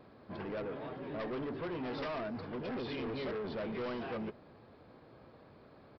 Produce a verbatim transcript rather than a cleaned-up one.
together. Uh, when you're putting this on, what you're seeing here is I'm going from the